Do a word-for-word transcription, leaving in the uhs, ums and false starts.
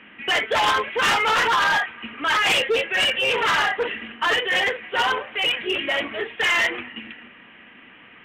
But don't tell my heart, my achy breaky heart, I just don't think he'd understand.